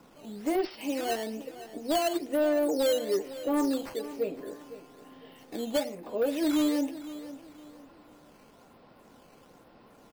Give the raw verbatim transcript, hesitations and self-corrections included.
this hand right there where your thumb meets your finger. And then close your hand.